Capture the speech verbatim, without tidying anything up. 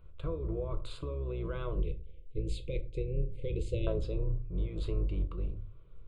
Toad walked slowly round it, inspecting, criticizing, musing deeply.